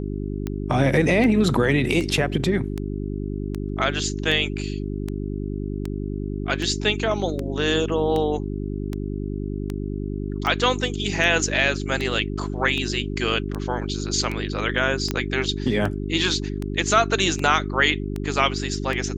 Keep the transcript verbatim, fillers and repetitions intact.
Uh, and, and he was great in It Chapter Two. I just think, I just think I'm a little. I don't think he has as many like crazy good performances as some of these other guys. Like there's, yeah, he just. It's not that he's not great because obviously, like I said,